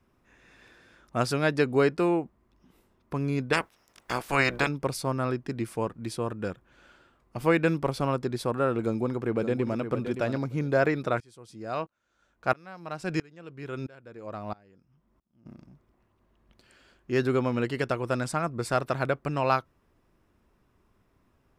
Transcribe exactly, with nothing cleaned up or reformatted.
Langsung aja, gue itu pengidap avoidant personality disorder. Avoidant personality disorder adalah gangguan kepribadian di mana penderitanya menghindari interaksi sosial karena merasa dirinya lebih rendah dari orang lain. Hmm. Ia juga memiliki ketakutan yang sangat besar terhadap penolak